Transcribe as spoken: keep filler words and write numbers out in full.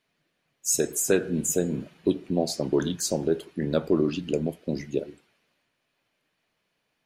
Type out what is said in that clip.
Cette scène scène hautement symbolique semble être une apologie de l'amour conjugal.